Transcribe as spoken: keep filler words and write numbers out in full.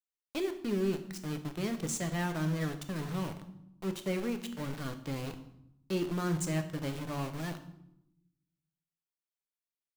In a few weeks they began to set out on their return home, which they reached one hot day, eight months after they had all left.